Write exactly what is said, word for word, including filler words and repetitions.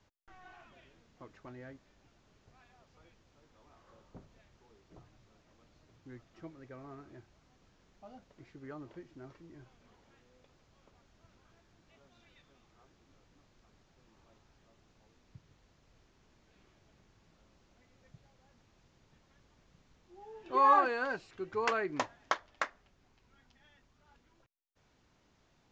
About twenty-eight. You're chomping the gun on, aren't you? Oh, you should be on the pitch now, shouldn't you? Oh yes, good goal, Aiden.